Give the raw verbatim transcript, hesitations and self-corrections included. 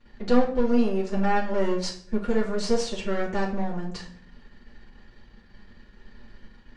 I don't believe the man lives who could have resisted her at that moment.